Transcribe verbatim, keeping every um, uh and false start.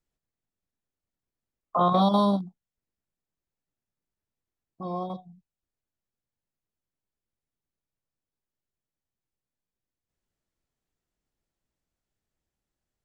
哦哦，